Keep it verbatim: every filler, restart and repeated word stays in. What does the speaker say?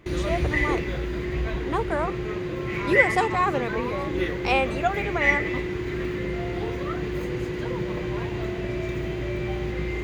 Shit, and I'm like, no, girl. You are self-driving over here. And you don't need a man.